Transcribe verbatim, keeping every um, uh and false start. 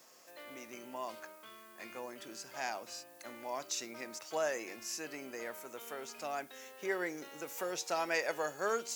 meeting Monk and going to his house and watching him play and sitting there for the first time, hearing the first time I ever heard